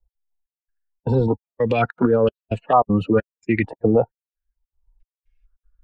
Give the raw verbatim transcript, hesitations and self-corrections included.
This is the power box we always have problems with. You could take a look.